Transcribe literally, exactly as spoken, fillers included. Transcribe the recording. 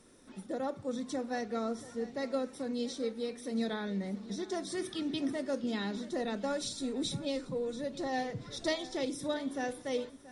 z dorobku życiowego, z tego, co niesie wiek senioralny. Życzę wszystkim pięknego dnia, życzę radości, uśmiechu, życzę szczęścia i słońca z tej